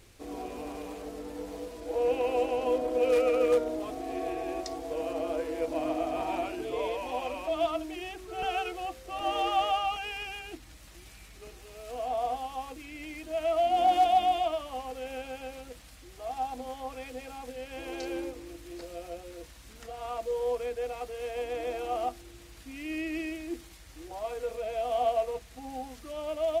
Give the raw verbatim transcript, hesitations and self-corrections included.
L'amore della Vergine, l'amore della Dea, sì, ma il reale sfuggono.